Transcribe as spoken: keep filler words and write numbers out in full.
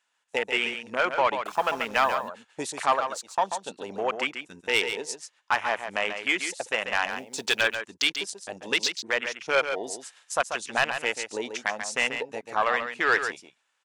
There being no body commonly known whose colour is constantly more deep than theirs, I have made use of their name to denote the deepest and least reddish purples, such as manifestly transcend their colour in purity.